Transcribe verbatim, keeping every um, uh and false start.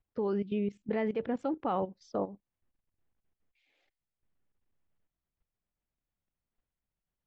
Tô de Brasília para São Paulo, só.